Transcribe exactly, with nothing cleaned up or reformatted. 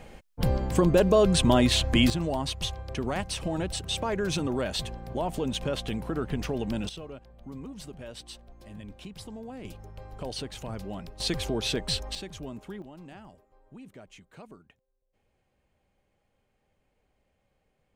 From bedbugs, mice, bees, and wasps, to rats, hornets, spiders, and the rest, Laughlin's Pest and Critter Control of Minnesota removes the pests and then keeps them away. Call six five one, six four six, six one three one now. We've got you covered.